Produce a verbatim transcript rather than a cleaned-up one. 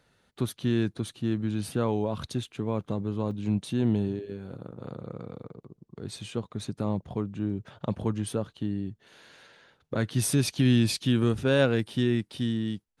Tout ce qui est, tout ce qui est musicien ou artiste, tu vois, tu as besoin d'une team et, euh, et c'est sûr que c'est un produ, un producteur qui, bah, qui sait ce qu'il ce qu'il veut faire et qui, est- qui,